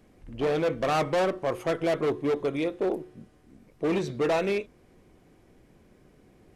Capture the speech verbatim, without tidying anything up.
જો એને બરાબર પરફેક્ટલી આપણે ઉપયોગ કરીએ તો પોલીસ બેડાની